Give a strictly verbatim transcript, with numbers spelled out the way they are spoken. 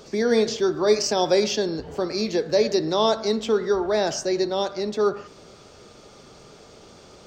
experienced your great salvation from Egypt, they did not enter your rest. They did not enter